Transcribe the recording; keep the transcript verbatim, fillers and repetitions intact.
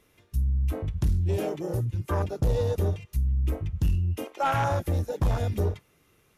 They're working for the devil. Life is a gamble.